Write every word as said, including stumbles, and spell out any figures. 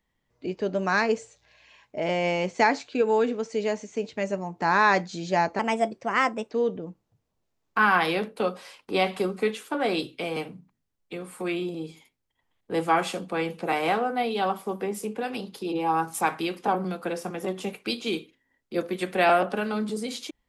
e tudo mais, é, você acha que hoje você já se sente mais à vontade, já tá mais habituada e tudo? Ah, eu tô. E é aquilo que eu te falei, é, eu fui levar o champanhe pra ela, né? E ela falou bem assim pra mim, que ela sabia o que tava no meu coração, mas eu tinha que pedir. E eu pedi pra ela pra não desistir.